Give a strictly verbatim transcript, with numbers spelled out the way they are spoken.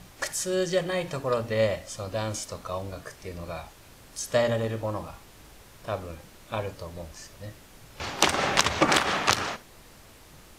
苦痛じゃないところでそのダンスとか音楽っていうのが伝えられるものが多分あると思うんですよね。